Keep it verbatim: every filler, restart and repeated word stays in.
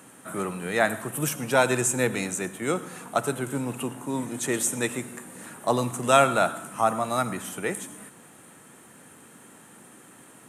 yorumluyor. Yani kurtuluş mücadelesine benzetiyor. Atatürk'ün nutuku içerisindeki alıntılarla harmanlanan bir süreç.